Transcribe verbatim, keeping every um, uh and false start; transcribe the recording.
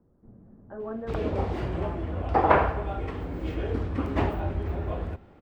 I wonder what